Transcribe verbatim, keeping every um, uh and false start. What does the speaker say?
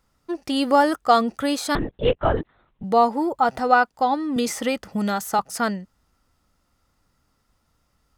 Turntable concretion एकल, बहु अथवा कम मिश्रित हुन सक्छन्।